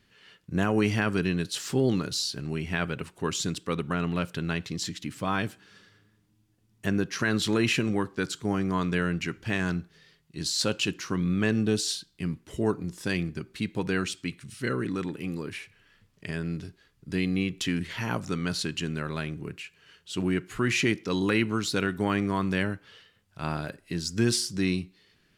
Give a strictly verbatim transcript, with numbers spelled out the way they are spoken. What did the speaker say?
Now we have it in its fullness, and we have it, of course, since Brother Branham left in nineteen sixty-five. And the translation work that's going on there in Japan is such a tremendous, important thing. The people there speak very little English, and they need to have the message in their language. So we appreciate the labors that are going on there. Uh, is this the